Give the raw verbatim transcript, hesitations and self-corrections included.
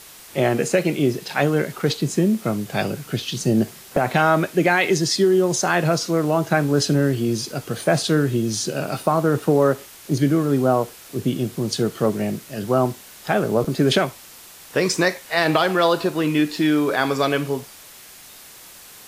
And the second is Tyler Christensen from Tyler Christensen dot com. The guy is a serial side hustler, longtime listener. He's a professor. He's a father of four. He's been doing really well with the influencer program as well. Tyler, welcome to the show. Thanks, Nick. And I'm relatively new to Amazon Influencer.